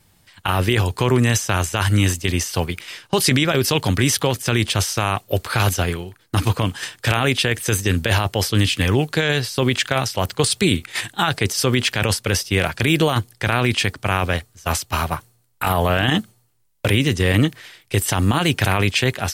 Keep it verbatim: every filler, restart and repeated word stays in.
a v jeho korune sa zahniezdili sovy. Hoci bývajú celkom blízko, celý čas sa obchádzajú. Napokon králiček cez deň behá po slnečnej lúke, sovička sladko spí. A keď sovička rozprestiera krídla, králiček práve zaspáva. Ale príde deň, keď sa malý králiček a